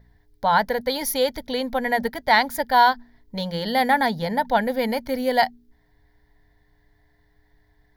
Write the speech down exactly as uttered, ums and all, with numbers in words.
பாத்திரத்தையும் சேர்த்து clean பண்ணுனதுக்கு thanks அக்கா. நீங்க இல்லைன்னா நான் என்ன பண்ணுவேன்னே தெரியல.